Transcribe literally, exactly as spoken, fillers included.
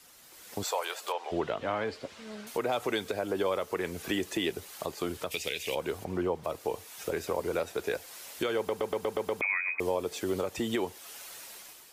Hon sa just de orden. Ja, just det. Mm. Och det här får du inte heller göra på din fritid, alltså utanför Sveriges Radio, om du jobbar på Sveriges Radio eller S V T. Jag jobbade i valet tjugohundratio